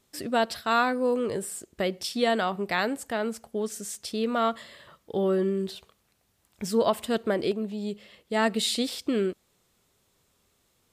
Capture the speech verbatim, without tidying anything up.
Übertragung ist bei Tieren auch ein ganz, ganz großes Thema und so oft hört man irgendwie, ja, Geschichten